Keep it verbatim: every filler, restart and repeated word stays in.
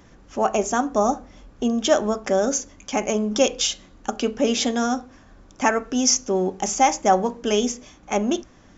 For example, injured workers can engage occupational therapists to assess their workplace and make